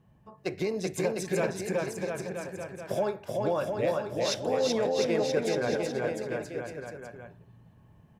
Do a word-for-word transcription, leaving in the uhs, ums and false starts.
で現実が作られて作られてポイントワン思考によって現実が作られて作られて作られて